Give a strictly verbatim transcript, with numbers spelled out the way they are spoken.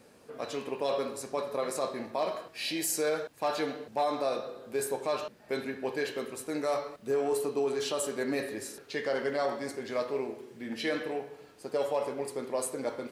acel trotuar pentru că se poate traversa prin parc și să facem banda de stocaj pentru ipoteci pentru stânga de o sută douăzeci și șase de metri. Cei care veneau dinspre giratorul din centru stăteau foarte mulți pentru a stânga. Pentru